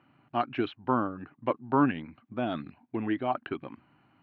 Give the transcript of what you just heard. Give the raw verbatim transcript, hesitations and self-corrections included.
not just burned, but burning then when we got to them.